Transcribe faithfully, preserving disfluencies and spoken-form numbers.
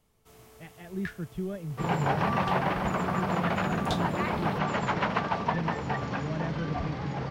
At, at least for Tua in game one. Whatever the Patriots